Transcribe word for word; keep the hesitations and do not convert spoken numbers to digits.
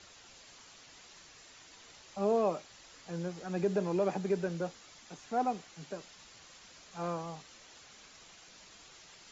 اه انا انا جدا والله بحب جدا ده. بس فعلا انت. اه. آه.